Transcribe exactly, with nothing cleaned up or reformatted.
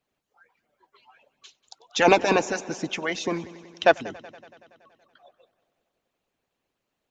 Jonathan assessed the situation carefully.